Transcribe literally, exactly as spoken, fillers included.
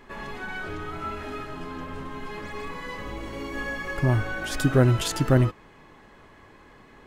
Come on, just keep running, just keep running.